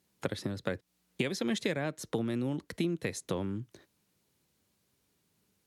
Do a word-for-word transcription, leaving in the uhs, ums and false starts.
strašne rozprávať. Ja by som ešte rád spomenul k tým testom,